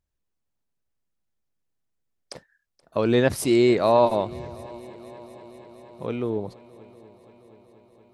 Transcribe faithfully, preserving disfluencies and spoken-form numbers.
اقول لنفسي ايه؟ اه، اقول له